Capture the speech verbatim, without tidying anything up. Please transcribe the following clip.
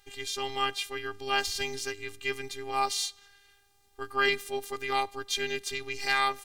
Thank you so much for your blessings that you've given to us. We're grateful for the opportunity we have